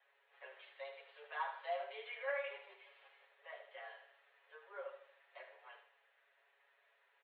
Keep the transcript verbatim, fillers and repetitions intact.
Don't you think it's about seventy degrees? But, uh, the roof, everyone.